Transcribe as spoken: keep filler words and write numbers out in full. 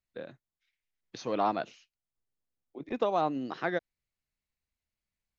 في سوق العمل. ودي طبعا حاجة